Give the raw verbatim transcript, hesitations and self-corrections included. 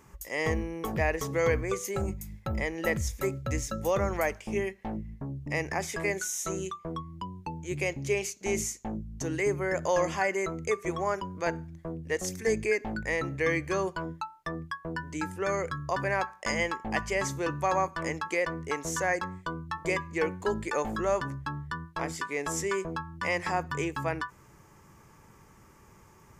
and that is very amazing. And let's flick this button right here, and as you can see, you can change this to lever or hide it if you want, but let's flick it, and there you go. The floor open up and a chest will pop up, and get inside, get your cookie of love, as you can see, and have a fun